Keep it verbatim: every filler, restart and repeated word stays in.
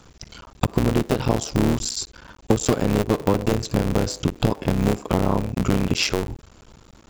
Accommodated house rules also enable audience members to talk and move around during the show.